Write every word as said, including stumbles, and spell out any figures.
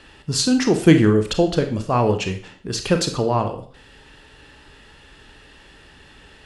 The central figure of Toltec mythology is Quetzalcoatl.